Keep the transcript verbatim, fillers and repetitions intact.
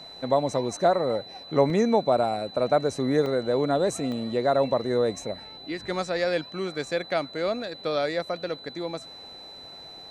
Vamos a buscar lo mismo para tratar de subir de una vez sin llegar a un partido extra. Y es que más allá del plus de ser campeón, todavía falta el objetivo más